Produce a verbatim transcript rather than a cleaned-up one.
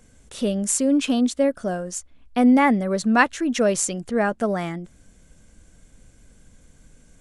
King soon changed their clothes, and then there was much rejoicing throughout the land.